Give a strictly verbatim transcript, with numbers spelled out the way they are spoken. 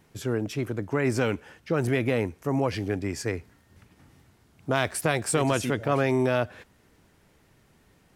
Editor-in-Chief of the Grey Zone, joins me again from Washington, D C Max, thanks so much for coming. Uh,